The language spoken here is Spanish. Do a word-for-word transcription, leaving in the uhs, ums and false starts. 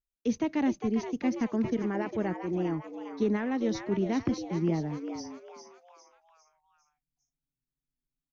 Esta característica está confirmada por Ateneo, quien habla de oscuridad estudiada.